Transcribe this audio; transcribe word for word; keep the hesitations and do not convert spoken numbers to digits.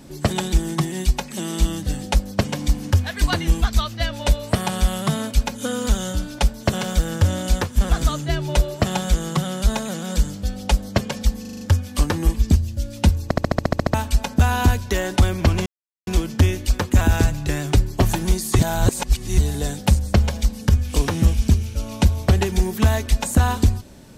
Everybody's part of them, oh. Part of them, oh. Oh no. Back then when money no day, goddamn, off me see us feeling. Oh no. When they move like sa.